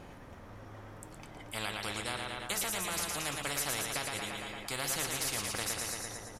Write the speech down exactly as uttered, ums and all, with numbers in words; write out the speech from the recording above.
En la actualidad es además una empresa de catering que da servicio a empresas.